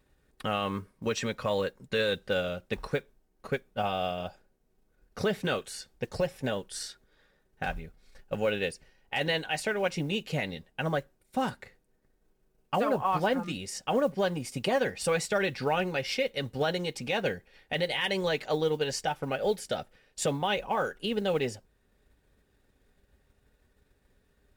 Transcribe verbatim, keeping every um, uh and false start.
um, whatchamacallit, the, the, the quip, quip, uh, Cliff Notes, the Cliff Notes, have you, of what it is. And then I started watching Meat Canyon, and I'm like, fuck, I so want to awesome. blend these. I want to blend these together. So I started drawing my shit and blending it together, and then adding like a little bit of stuff from my old stuff. So my art, even though it is